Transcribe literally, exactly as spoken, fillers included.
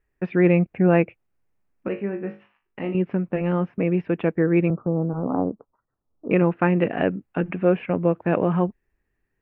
just reading through like like you're like this I need something else, maybe switch up your reading plan or like, you know, find a, a devotional book that will help